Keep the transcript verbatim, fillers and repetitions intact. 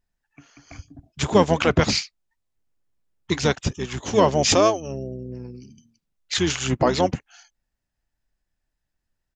Du coup, avant que la personne... Exact. Et du coup, avant ça, on... Tu sais, je- par exemple,